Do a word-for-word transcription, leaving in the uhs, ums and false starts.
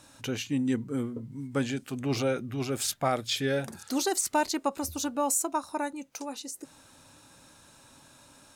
Wcześniej nie, będzie to duże, duże wsparcie. Duże wsparcie po prostu, żeby osoba chora nie czuła się z tym